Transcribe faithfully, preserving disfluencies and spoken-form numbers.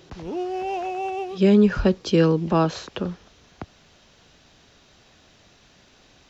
я не хотел басту